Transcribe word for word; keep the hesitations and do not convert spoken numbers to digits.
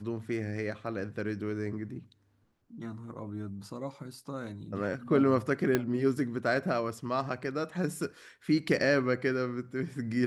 مصدوم فيها هي حلقة ذا ريد ويدنج دي. يا نهار ابيض بصراحه يا اسطى، يعني دي انا كل ما حاجه. افتكر الميوزك بتاعتها او اسمعها كده تحس في كآبة كده بت- بتجيلي.